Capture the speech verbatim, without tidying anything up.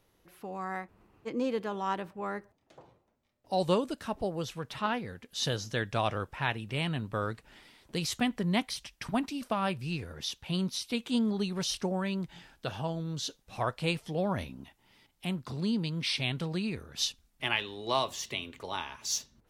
for. It needed a lot of work. Although the couple was retired, says their daughter Patty Dannenberg, they spent the next twenty-five years painstakingly restoring the home's parquet flooring and gleaming chandeliers. And I love stained glass.